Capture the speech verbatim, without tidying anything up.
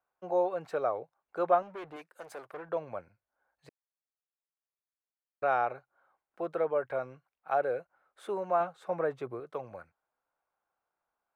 कंग' ओनसोलाव गोबां बेदिक ओनसोलफोर दंमोन, रार, पुत्रबर्धन आरो सुहुमा साम्रायजोबो दंमोन।